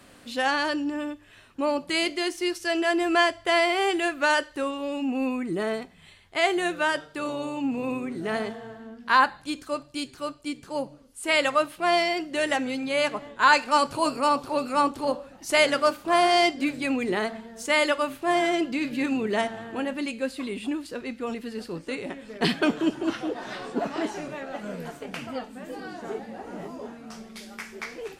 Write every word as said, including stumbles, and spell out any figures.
Jeanne, montée de Sursonne matin, elle va au moulin, elle va au moulin. À petit trot, petit trot, petit trot, c'est le refrain de la meunière. À grand trot, grand trot, grand trot, c'est le refrain du vieux moulin, c'est le refrain du vieux moulin. On avait les gosses sur les genoux, vous savez, puis on les faisait sauter. Hein.